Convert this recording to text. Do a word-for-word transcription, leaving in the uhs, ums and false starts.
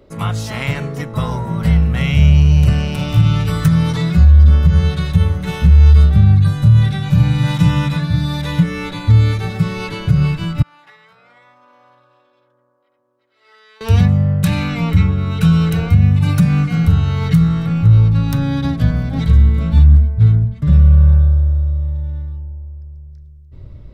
my shanty boat and me.